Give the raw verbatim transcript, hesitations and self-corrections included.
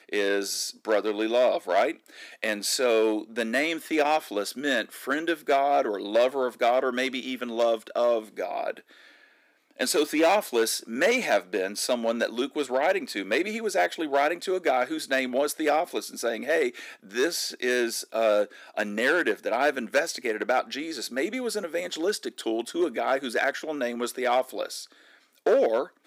is brotherly love, right? And so the name Theophilus meant friend of God or lover of God or maybe even loved of God. And so Theophilus may have been someone that Luke was writing to. Maybe he was actually writing to a guy whose name was Theophilus and saying, hey, this is a, a narrative that I've investigated about Jesus. Maybe it was an evangelistic tool to a guy whose actual name was Theophilus. Or